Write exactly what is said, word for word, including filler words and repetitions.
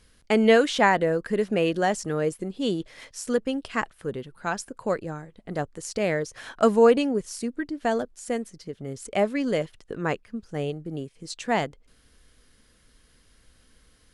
and no shadow could have made less noise than he, slipping cat-footed across the courtyard and up the stairs, avoiding with super-developed sensitiveness every lift that might complain beneath his tread.